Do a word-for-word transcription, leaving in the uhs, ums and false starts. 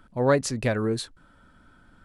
All right, said Caderousse.